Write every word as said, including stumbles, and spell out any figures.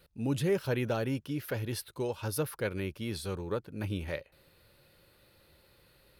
مجھے خریداری کی فہرست کو حذف کرنے کی ضرورت نہیں ہے